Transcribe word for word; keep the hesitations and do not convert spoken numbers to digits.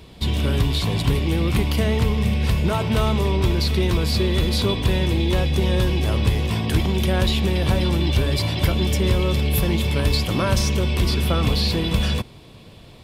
For instance, make me look a king, not normal in the scheme I say. So pay me at the end, I'll be tweeding cashmere, Highland dress, cut and tail up, finished press, the masterpiece if I must say.